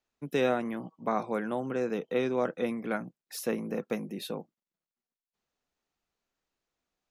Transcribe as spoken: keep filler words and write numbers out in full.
Ese año, bajo el nombre de Edward England, se independizó.